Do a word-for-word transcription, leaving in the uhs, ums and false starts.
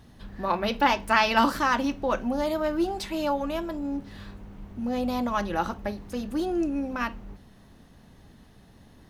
หมอไม่แปลกใจแล้วค่ะที่ปวดเมื่อยทำไมวิ่งเทรลเนี่ยมันเมื่อยแน่นอนอยู่แล้วค่ะไปไปวิ่งมา